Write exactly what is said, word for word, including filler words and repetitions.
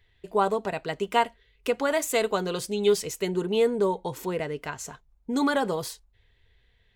adecuado para platicar, que puede ser cuando los niños estén durmiendo o fuera de casa. Número dos.